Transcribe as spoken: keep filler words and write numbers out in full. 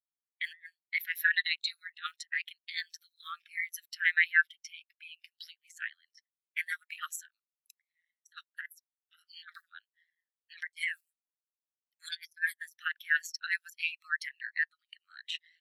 And then, if I find out I do or don't, I can end the long periods of time I have to take being completely silent. And that would be awesome. So that's number one. Number two, when I started this podcast, I was a bartender at the Lincoln Lodge.